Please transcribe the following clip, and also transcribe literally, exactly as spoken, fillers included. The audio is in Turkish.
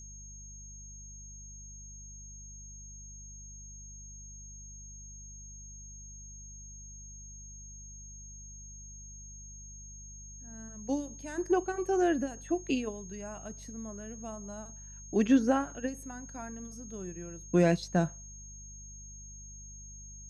Ha, bu kent lokantaları da çok iyi oldu ya açılmaları valla. Ucuza resmen karnımızı doyuruyoruz bu yaşta.